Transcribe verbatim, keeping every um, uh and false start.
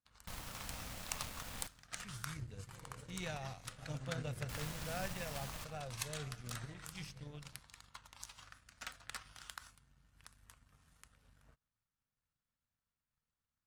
de vida. E a campanha da fraternidade, ela, através de um grupo de estudo,